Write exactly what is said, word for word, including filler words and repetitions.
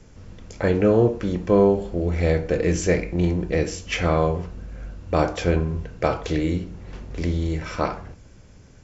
I know People Who Have The exact name as Charles Burton Buckley Lee